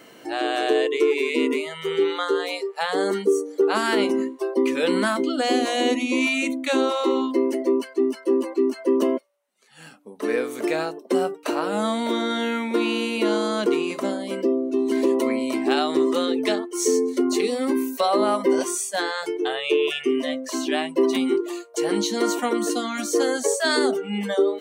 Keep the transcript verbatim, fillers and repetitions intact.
had it in my hands, I could not let it go. We've got the power, we are divine. We have the guts to follow the sign, extracting tensions from sources unknown.